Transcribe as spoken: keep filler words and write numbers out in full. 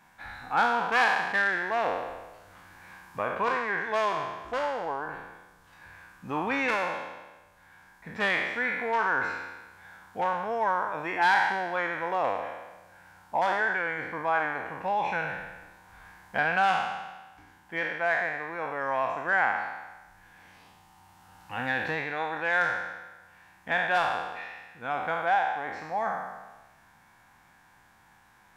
I want that to carry the load. By putting your load forward, the wheel can take three quarters or more of the actual weight of the load. All you're doing is providing the propulsion and enough to get it back into the wheelbarrow off the ground. I'm going to take it over there and dump it. Then I'll come back, break some more.